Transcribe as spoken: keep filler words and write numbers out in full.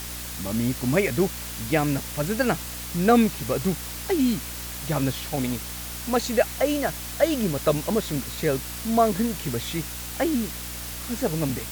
ꯃꯃꯤ ꯀꯨꯝꯍꯩ ꯑꯗꯨ ꯌꯥꯝꯅ ꯐꯖꯗꯅ ꯅꯝꯈꯤꯕ ꯑꯗꯨ ꯑꯩ ꯌꯥꯝꯅ ꯁꯥꯎꯅꯤꯡꯉꯤ꯫ ꯃꯁꯤꯗ ꯑꯩꯅ ꯑꯩꯒꯤ ꯃꯇꯝ ꯑꯃꯁꯨꯡ ꯁꯦꯜ ꯃꯥꯡꯍꯟꯈꯤꯕꯁꯤ ꯑꯩ ꯊꯥꯖꯕ ꯉꯝꯗꯦ꯫